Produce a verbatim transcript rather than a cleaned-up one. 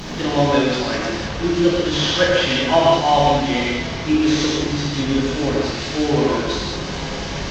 along those lines, we look at the description of the object, it was something to do with the forest, forest.